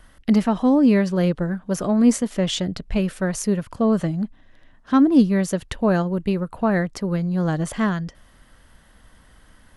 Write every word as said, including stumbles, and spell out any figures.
And if a whole year's labor was only sufficient to pay for a suit of clothing, how many years of toil would be required to win Yoletta's hand?